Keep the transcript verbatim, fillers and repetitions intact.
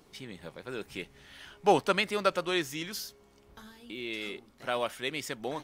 Vai fazer o quê? Bom, também tem um Datador Exílios e, pra Warframe, isso é bom.